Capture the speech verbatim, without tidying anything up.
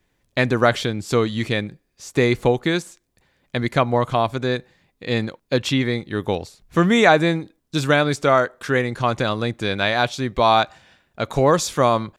and direction so you can stay focused and become more confident in achieving your goals. For me, I didn't just randomly start creating content on LinkedIn. I actually bought a course from